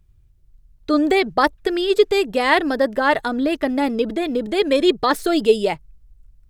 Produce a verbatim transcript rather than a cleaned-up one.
तुं'दे बदतमीज ते गैर मददगार अमले कन्नै निभदे निभदे मेरी बस होई गेई ऐ।